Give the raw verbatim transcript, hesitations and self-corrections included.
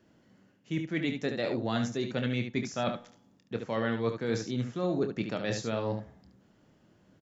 He predicted that once the economy picks up, the foreign workers inflow would pick up as well.